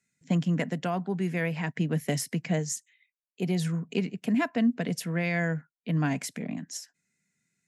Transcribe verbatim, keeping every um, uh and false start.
thinking that the dog will be very happy with this because it is, it, it can happen, but it's rare in my experience.